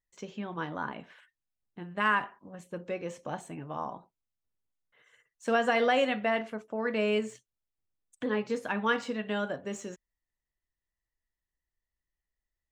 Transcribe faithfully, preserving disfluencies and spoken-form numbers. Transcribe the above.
to heal my life. And that was the biggest blessing of all. So as I laid in bed for four days, and I just, I want you to know that this is